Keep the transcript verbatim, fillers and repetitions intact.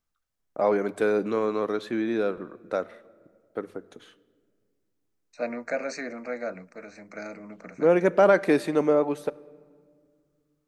Ah, obviamente no, no recibir y dar, dar. Perfectos. O sea, nunca recibir un regalo, pero siempre dar uno No, perfecto. que para qué si no me va a gustar.